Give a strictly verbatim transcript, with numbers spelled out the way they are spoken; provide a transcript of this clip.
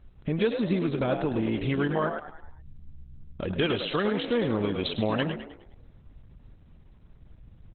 And just as he was about to leave, he remarked, "I did a strange thing early this morning."